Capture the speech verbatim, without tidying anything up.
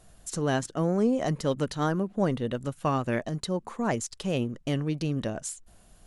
to last only until the time appointed of the Father, until Christ came and redeemed us.